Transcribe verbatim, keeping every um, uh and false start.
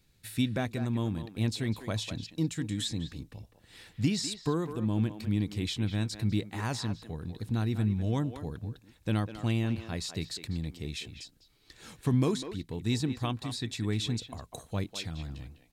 Feedback in the moment, answering questions, introducing people. These spur-of-the-moment communication events can be as important, if not even more important, than our planned high-stakes communications. For most people, these impromptu situations are quite challenging.